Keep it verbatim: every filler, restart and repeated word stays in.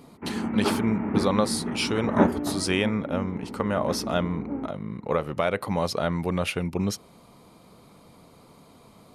Und ich finde besonders schön auch zu sehen, ähm, ich komme ja aus einem, einem, oder wir beide kommen aus einem wunderschönen Bundesland.